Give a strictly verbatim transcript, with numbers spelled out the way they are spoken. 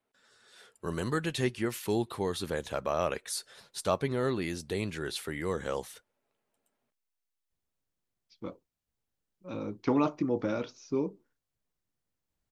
Remember to take your full course of antibiotics. Stopping early is dangerous for your health. Uh, ti ho un attimo perso.